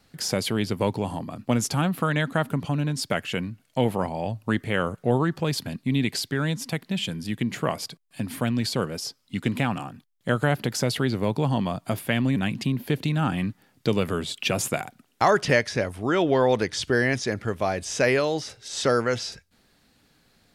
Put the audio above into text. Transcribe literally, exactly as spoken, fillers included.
Accessories of Oklahoma. When it's time for an aircraft component inspection, overhaul, repair, or replacement, you need experienced technicians you can trust and friendly service you can count on. Aircraft Accessories of Oklahoma, a family nineteen fifty-nine, delivers just that. Our techs have real-world experience and provide sales, service,